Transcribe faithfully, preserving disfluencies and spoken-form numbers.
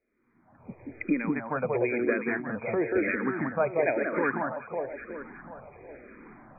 you know, if we're to believe that there's some truth there, which is like, you know, of course,